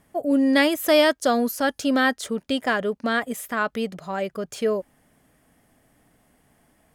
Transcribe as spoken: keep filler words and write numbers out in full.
उन्नाइस सय चौँसट्ठीमा छुट्टीका रूपमा स्थापित भएको थियो।